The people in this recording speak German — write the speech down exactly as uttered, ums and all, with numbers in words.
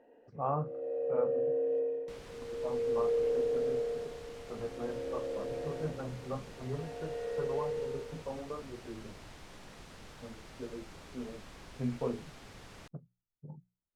Klar, ähm, das haben wir mal verständlich. Dann hätten wir jetzt was angeschlossen, dann lassen wir uns jetzt verloren in den letzten paar Monaten. Deswegen. Das ist sinnvoll.